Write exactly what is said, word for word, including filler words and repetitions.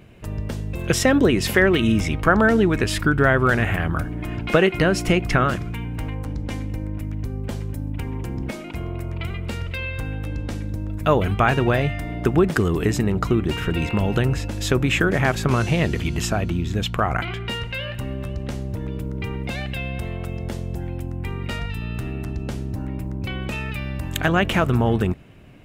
Assembly is fairly easy, primarily with a screwdriver and a hammer, but it does take time. Oh, and by the way, the wood glue isn't included for these moldings, so be sure to have some on hand if you decide to use this product. I like how the molding